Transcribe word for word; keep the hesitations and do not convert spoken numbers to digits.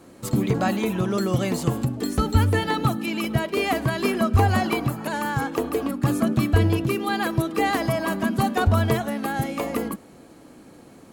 Koulibaly Lolo Lorenzo.